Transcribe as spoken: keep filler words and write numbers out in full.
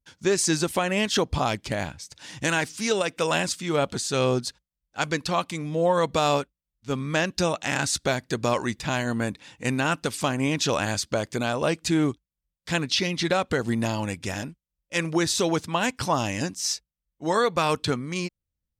This is a financial podcast, and I feel like the last few episodes, I've been talking more about the mental aspect about retirement and not the financial aspect, and I like to kind of change it up every now and again. And with so with my clients, we're about to meet